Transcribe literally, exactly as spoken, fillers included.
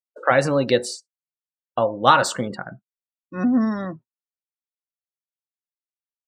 surprisingly gets a lot of screen time. Mm-hmm.